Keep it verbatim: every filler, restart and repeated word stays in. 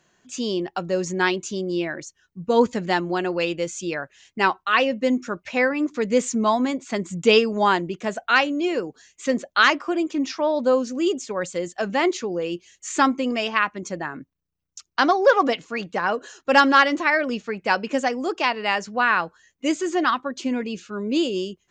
eighteen of those nineteen years, both of them went away this year. Now, I have been preparing for this moment since day one because I knew since I couldn't control those lead sources, eventually something may happen to them. I'm a little bit freaked out, but I'm not entirely freaked out because I look at it as, wow, this is an opportunity for me